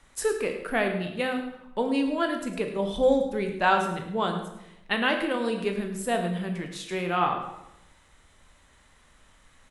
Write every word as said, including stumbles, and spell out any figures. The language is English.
Took it, cried Mi'ya. Only wanted to get the whole three thousand at once, and I could only give him seven hundred straight off.